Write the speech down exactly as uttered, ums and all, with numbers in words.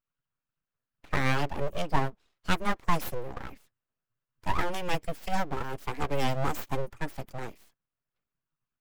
Pride and ego have no place in your life. They only make you feel bad for having a less than perfect life.